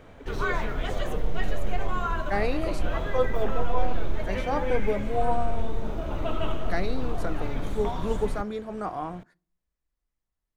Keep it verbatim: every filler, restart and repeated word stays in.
Cái tôi vừa mua cái shop tôi vừa mua cái sản phẩm glucosamine hôm nọ